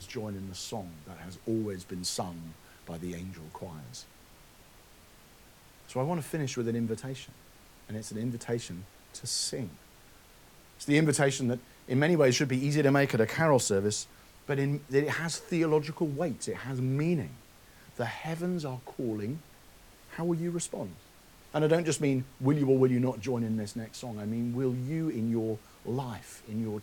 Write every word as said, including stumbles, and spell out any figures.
join in the song that has always been sung by the angel choirs. So I want to finish with an invitation, and it's an invitation to sing. It's the invitation that in many ways should be easy to make at a carol service, but in, it has theological weight, it has meaning. The heavens are calling. How will you respond? And I don't just mean will you or will you not join in this next song. I mean, will you in your life, in your